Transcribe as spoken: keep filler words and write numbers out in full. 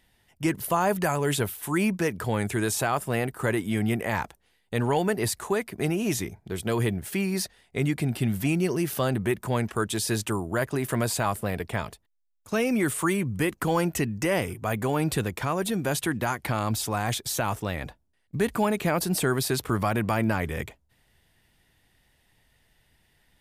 Get five dollars of free Bitcoin through the Southland Credit Union app. Enrollment is quick and easy. There's no hidden fees, and you can conveniently fund Bitcoin purchases directly from a Southland account. Claim your free Bitcoin today by going to thecollegeinvestor.com slash Southland. Bitcoin accounts and services provided by NYDIG.